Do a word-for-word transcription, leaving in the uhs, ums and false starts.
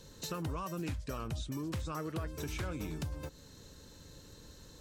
Some rather neat dance moves I would like to show you.